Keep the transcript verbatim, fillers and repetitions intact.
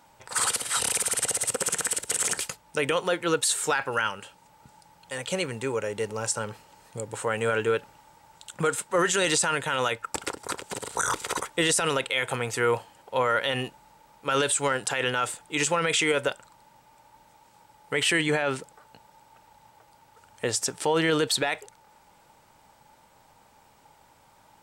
Like, don't let your lips flap around. And I can't even do what I did last time. Well, before I knew how to do it. But originally it just sounded kind of like... It just sounded like air coming through. Or, and my lips weren't tight enough. You just want to make sure you have the... Make sure you have... Is to fold your lips back.